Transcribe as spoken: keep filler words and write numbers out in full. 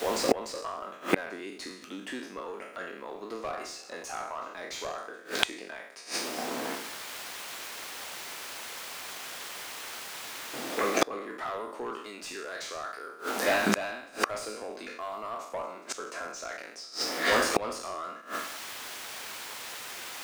Once, once on, navigate to Bluetooth mode on your mobile device and tap on X Rocker to connect. Plug, plug your power cord into your X Rocker. Then, then press and hold the on-off button for ten seconds. Once, once on,